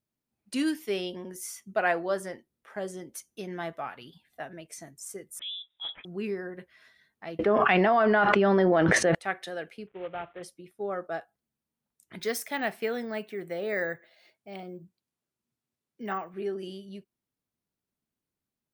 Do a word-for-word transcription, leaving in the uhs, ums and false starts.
do things, but I wasn't present in my body, if that makes sense. It's weird. I don't, I know I'm not the only one because I've talked to other people about this before, but just kind of feeling like you're there and not really, you